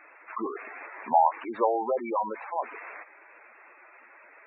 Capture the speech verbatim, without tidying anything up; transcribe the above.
Good. Mark is already on the target.